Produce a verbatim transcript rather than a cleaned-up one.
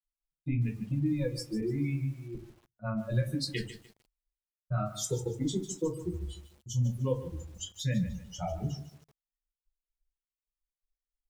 την επικίνδυνη αριστερή ελεύθερη σκέψη. Να στοχοποιήσει τους πρόσφυγες, τους ομοφυλόφιλους, τους ξένους, τους άλλους,